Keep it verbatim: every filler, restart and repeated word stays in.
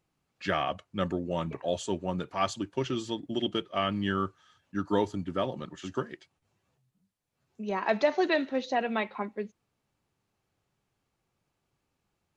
job, number one, but also one that possibly pushes a little bit on your your growth and development, which is great. Yeah, I've definitely been pushed out of my comfort